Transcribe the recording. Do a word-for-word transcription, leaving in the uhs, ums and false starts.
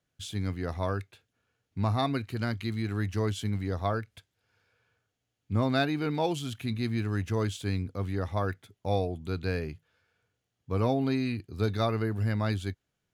rejoicing of your heart. Muhammad cannot give you the rejoicing of your heart. No, not even Moses can give you the rejoicing of your heart all the day. But only the God of Abraham, Isaac,